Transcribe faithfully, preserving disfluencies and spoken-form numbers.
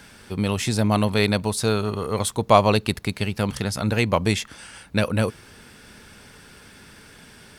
Miloši Zemanovi, nebo se rozkopávaly kytky, který tam přines Andrej Babiš. Ne, ne,